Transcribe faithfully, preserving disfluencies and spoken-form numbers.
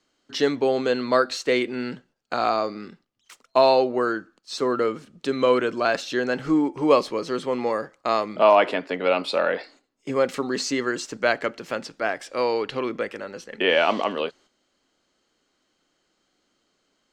Jim Bowman, Mark Staten, um, all were sort of demoted last year. And then who who else was? There was one more. Um, oh, I can't think of it. I'm sorry. He went from receivers to backup defensive backs. Oh, totally blanking on his name. Yeah, I'm I'm really...